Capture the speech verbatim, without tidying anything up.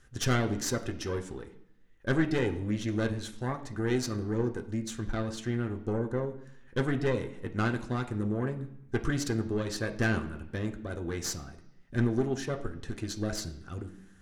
The child accepted joyfully. Every day Luigi led his flock to graze on the road that leads from Palestrina to Borgo. Every day, at nine o'clock in the morning, the priest and the boy sat down on a bank by the wayside, and the little shepherd took his lesson out of